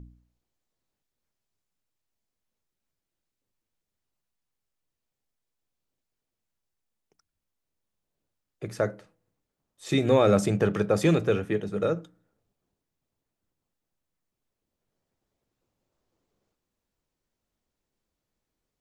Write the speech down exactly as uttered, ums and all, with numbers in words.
Exacto. Sí, no, a las interpretaciones te refieres, ¿verdad?